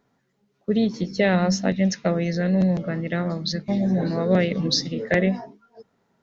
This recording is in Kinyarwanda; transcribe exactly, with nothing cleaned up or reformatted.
Kuri iki cyaha Sgt Kabayiza n'umwunganira bavuze ko nk'umuntu wabaye umusirikare